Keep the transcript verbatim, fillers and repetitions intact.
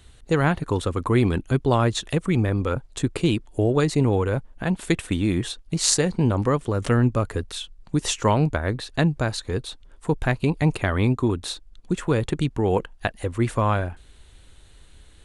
Their articles of agreement obliged every member to keep always in order and fit for use a certain number of leathern buckets, with strong bags and baskets for packing and carrying goods, which were to be brought at every fire.